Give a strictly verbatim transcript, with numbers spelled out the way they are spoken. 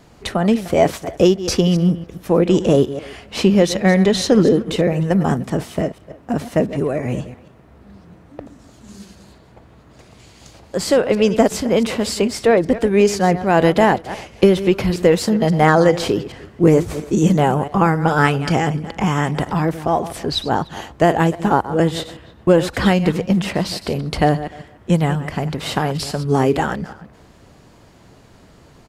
twenty-fifth, eighteen forty-eight, she has earned a salute during the month of, Fe of February. So, I mean, that's an interesting story, but the reason I brought it up is because there's an analogy with, you know, our mind and, and our faults as well, that I thought was, was kind of interesting to, you know, kind of shine some light on.